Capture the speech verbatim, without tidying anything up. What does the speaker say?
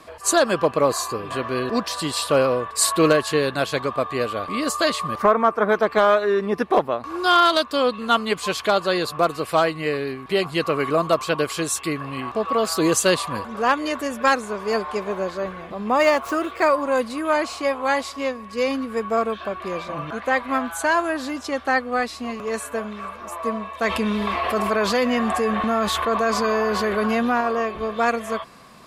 Chcemy po prostu, żeby uczcić to stulecie naszego papieża. I jesteśmy. Forma trochę taka y, nietypowa. No ale to nam nie przeszkadza, jest bardzo fajnie, pięknie to wygląda przede wszystkim i po prostu jesteśmy. Dla mnie to jest bardzo wielkie wydarzenie. Bo moja córka urodziła się właśnie w dzień wyboru papieża. I tak mam całe życie, tak właśnie jestem z tym takim pod wrażeniem tym, no szkoda, że, że go nie ma, ale go bardzo